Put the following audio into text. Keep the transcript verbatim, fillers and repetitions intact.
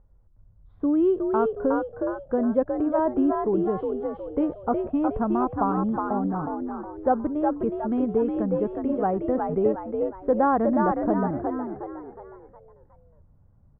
सूई अख कंजक्टिवा दी सोजश ते अखें थमां पानी औना सभनें किस्में दे कंजक्टिवाइटिस दे सधारण लक्षण न।